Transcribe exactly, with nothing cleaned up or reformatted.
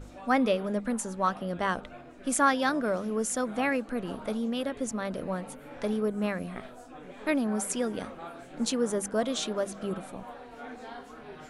One day when the prince was walking about, he saw a young girl who was so very pretty that he made up his mind at once that he would marry her. Her name was Celia, and she was as good as she was beautiful.